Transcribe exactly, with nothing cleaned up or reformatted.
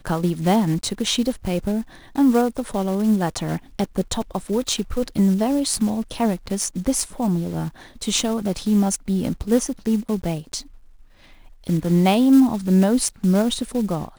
Khalif then took a sheet of paper and wrote the following letter, at the top of which he put in very small characters this formula to show that he must be implicitly obeyed: "In the name of the most merciful God."